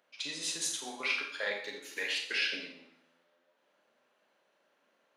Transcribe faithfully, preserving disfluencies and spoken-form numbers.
dieses historisch geprägte Geflecht beschrieben.